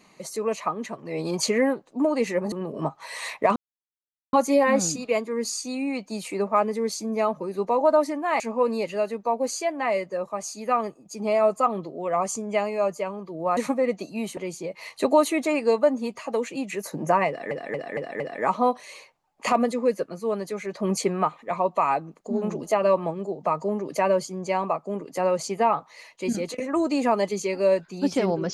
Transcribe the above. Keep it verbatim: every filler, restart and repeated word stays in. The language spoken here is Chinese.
修了长城的原因，其实目的是什么？匈奴嘛。然后，然后接下来西边就是西域地区的话，嗯、那就是新疆回族，包括到现在之后你也知道，就包括现代的话，西藏今天要藏独，然后新疆又要疆独啊，就是为了抵御这些。就过去这个问题，它都是一直存在的，是的，是的，是的，是的。然后。他们就会怎么做呢？就是通亲嘛，然后把公主嫁到蒙古，嗯、把公主嫁到新疆，把公主嫁到西藏，这些这是陆地上的这些个敌军。而且我们